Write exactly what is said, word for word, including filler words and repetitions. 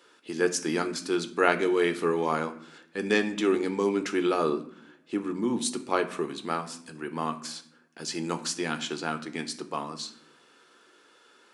He lets the youngsters brag away for a while, and then, during a momentary lull, he removes the pipe from his mouth and remarks, as he knocks the ashes out against the bars,